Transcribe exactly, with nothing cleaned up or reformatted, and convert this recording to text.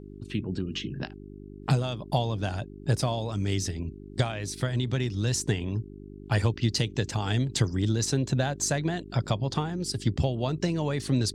people to achieve that. I love all of that. That's all amazing. Guys, for anybody listening, I hope you take the time to re-listen to that segment a couple times. If you pull one thing away from this